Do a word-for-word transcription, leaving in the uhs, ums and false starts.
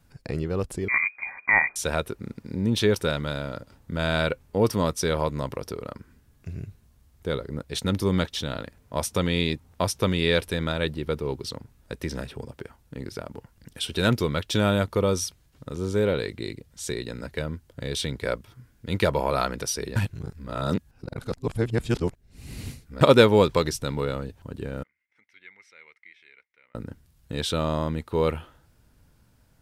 ennyivel a cél. Hát nincs értelme, mert ott van a cél hat napra tőlem. Uh-huh. Tényleg, és nem tudom megcsinálni. Azt, ami, azt, amiért én már egy éve dolgozom. Egy tizenegy hónapja igazából. És hogyha nem tudom megcsinálni, akkor az, az azért eléggé szégyen nekem, és inkább, inkább a halál, mint a szégyen. Man. Ja, de volt Pakisztánban olyan, hogy, hogy ugye muszáj volt kísérettel menni. És amikor